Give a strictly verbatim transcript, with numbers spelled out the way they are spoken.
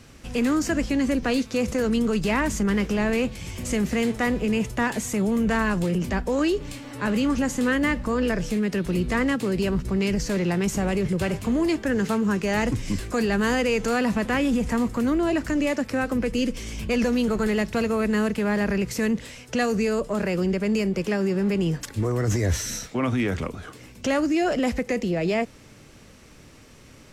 En once regiones del país que este domingo ya, semana clave, se enfrentan en esta segunda vuelta. Hoy abrimos la semana con la región metropolitana, podríamos poner sobre la mesa varios lugares comunes, pero nos vamos a quedar con la madre de todas las batallas y estamos con uno de los candidatos que va a competir el domingo con el actual gobernador que va a la reelección, Claudio Orrego, independiente. Claudio, bienvenido. Muy buenos días. Buenos días, Claudio. Claudio, la expectativa ya...